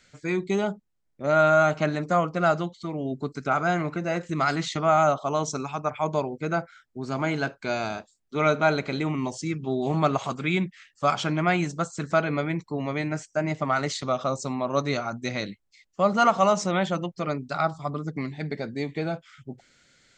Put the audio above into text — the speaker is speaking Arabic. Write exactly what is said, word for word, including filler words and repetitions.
ايه وكده. آه كلمتها قلت لها يا دكتور وكنت تعبان وكده، قالت لي معلش بقى خلاص اللي حضر حضر وكده، وزمايلك آه دول بقى اللي كان ليهم النصيب وهم اللي حاضرين، فعشان نميز بس الفرق ما بينكم وما بين الناس التانية فمعلش بقى خلاص المرة دي عديها لي. فقلت لها خلاص ماشي يا دكتور، انت عارف حضرتك بنحبك قد ايه وكده،